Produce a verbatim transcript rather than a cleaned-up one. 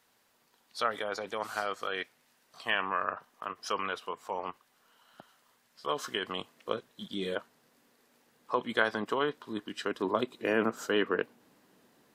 Sorry guys, I don't have a camera. I'm filming this with a phone, so forgive me. But yeah, hope you guys enjoy. Please be sure to like and favorite.